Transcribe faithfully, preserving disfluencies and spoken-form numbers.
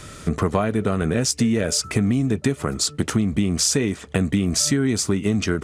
and provided on an S D S can mean the difference between being safe and being seriously injured